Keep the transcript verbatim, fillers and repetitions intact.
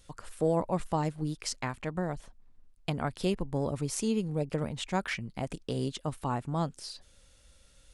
four or five weeks after birth and are capable of receiving regular instruction at the age of five months.